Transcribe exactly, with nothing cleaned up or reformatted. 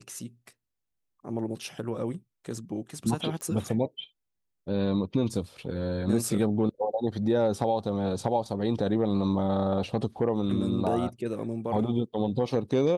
المكسيك. عملوا ماتش حلو قوي، كسبوا كسبوا ساعتها ماتش بس واحد صفر. ماتش آه، اتنين صفر. آه، ميسي اتنين صفر جاب جول الاولاني في الدقيقه سبعة وسبعين تقريبا، لما شاط الكرة من من بعيد كده او من بره. حدود ال تمنتاشر كده.